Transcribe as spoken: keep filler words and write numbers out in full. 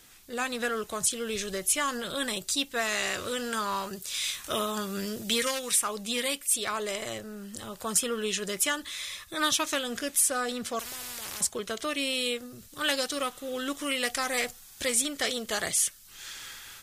la nivelul Consiliului Județean, în echipe, în uh, birouri sau direcții ale uh, Consiliului Județean, în așa fel încât să informăm ascultătorii în legătură cu lucrurile care prezintă interes.